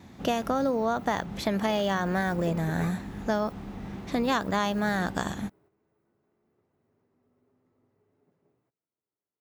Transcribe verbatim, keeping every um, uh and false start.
แกก็รู้ว่าแบบฉันพยายามมากเลยนะแล้วฉันอยากได้มากอ่ะ